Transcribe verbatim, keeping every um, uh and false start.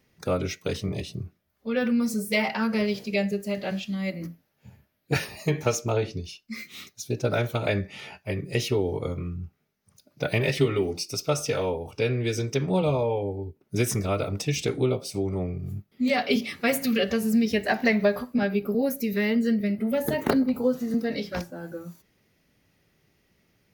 gerade sprechen, Echen. Oder du musst es sehr ärgerlich die ganze Zeit dann schneiden. Das mache ich nicht. Es wird dann einfach ein, ein Echo, ähm, ein Echolot. Das passt ja auch, denn wir sind im Urlaub. Wir sitzen gerade am Tisch der Urlaubswohnung. Ja, ich, weißt du, dass es mich jetzt ablenkt, weil guck mal, wie groß die Wellen sind, wenn du was sagst und wie groß die sind, wenn ich was sage.